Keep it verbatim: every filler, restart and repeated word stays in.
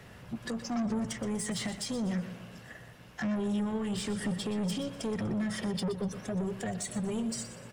Tô com dor de cabeça chatinha. Aí hoje eu fiquei o dia inteiro na frente do computador praticamente.